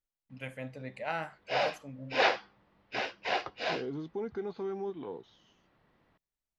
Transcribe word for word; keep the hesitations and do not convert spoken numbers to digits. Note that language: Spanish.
referente de que, ah, ¿qué con Google? Eh, se supone que no sabemos los